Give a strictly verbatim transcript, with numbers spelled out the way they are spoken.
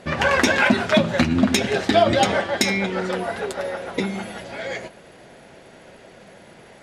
I just go there.